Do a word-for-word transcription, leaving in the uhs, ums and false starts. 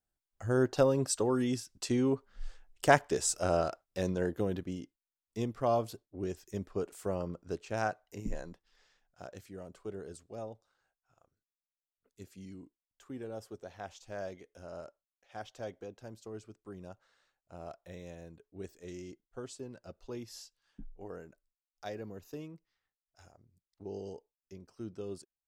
her telling stories to Cactus, uh, and they're going to be improv with input from the chat. And uh, if you're on Twitter as well, um, if you tweet at us with the hashtag uh, hashtag bedtime stories with Brina, uh, and with a person, a place, or an item or thing, um, we'll include those